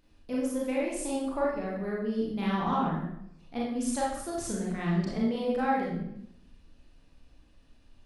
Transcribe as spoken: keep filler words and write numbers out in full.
It was the very same courtyard where we now are, and we stuck slips in the ground and made a garden.